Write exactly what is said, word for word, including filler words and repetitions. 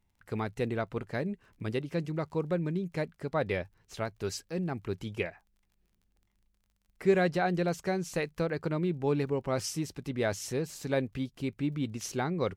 Kematian dilaporkan menjadikan jumlah korban meningkat kepada seratus enam puluh tiga. Kerajaan jelaskan sektor ekonomi boleh beroperasi seperti biasa selain P K P B di Selangor